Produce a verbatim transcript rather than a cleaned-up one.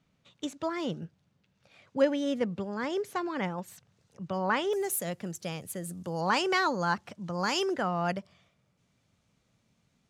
is blame, where we either blame someone else, blame the circumstances, blame our luck, blame God,